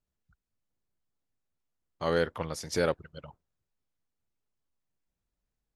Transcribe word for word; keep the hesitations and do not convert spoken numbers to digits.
A ver, con la sincera primero.